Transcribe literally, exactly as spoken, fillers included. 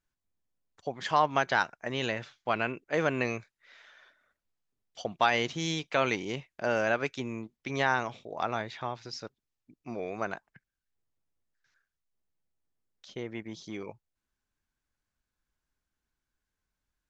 ผมชอบมาจากอันนี้เลยวันนั้นเอ้ยวันหนึ่งผมไปที่เกาหลีเออแล้วไปกินปิ้งย่างโอ้โหอร่อยชอบสุดๆหมูมันอะ เค บี บี คิว